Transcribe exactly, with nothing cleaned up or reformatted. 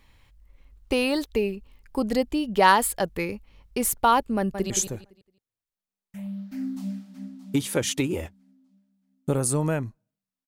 ਤੇਲ ਤੇ ਕੁਦਰਤੀ ਗੈਸ ਅਤੇ ਇਸਪਾਤ ਮੰਤਰੀ Ich verstehe. Rozumiem.